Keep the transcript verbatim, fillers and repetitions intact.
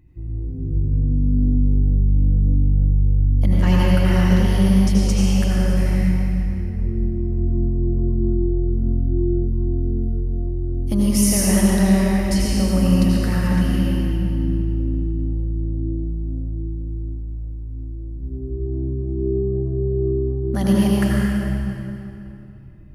Inviting gravity to take over. And you surrender to the weight of gravity. Letting it go.